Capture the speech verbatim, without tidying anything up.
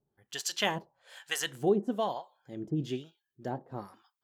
or just a chat, visit voice of all m t g dot com.